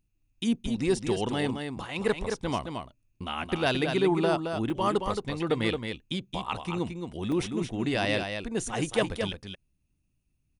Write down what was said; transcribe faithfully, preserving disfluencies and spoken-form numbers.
ഈ പുതിയ സ്റ്റോർ നയം ഭയങ്കര പ്രശ്നമാണ്. നാട്ടിൽ അല്ലെങ്കിലേ ഉള്ള ഒരുപാട് പ്രശ്നങ്ങളുടെ മേൽ ഈ പാർക്കിങ്ങും പൊല്യൂഷനും കൂടിയായാൽ പിന്നെ സഹിക്കാൻ പറ്റില്ല.